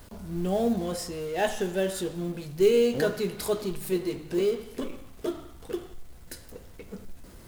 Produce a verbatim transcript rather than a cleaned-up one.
Non, moi c'est à cheval sur mon bidet, quand il trotte il fait des P.